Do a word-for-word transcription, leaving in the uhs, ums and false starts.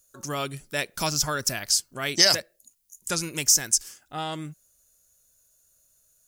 drug that causes heart attacks, right? Yeah. That doesn't make sense. Um,